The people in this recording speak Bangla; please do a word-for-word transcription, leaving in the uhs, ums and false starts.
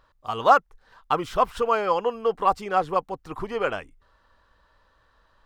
আলবাৎ! আমি সবসময় অনন্য প্রাচীন আসবাবপত্র খুঁজে বেড়াই।